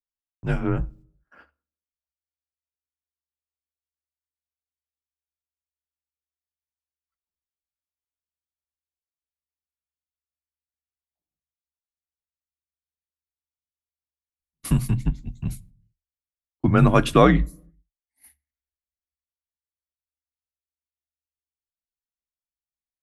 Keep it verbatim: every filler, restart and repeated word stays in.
Aham. Comendo hot dog?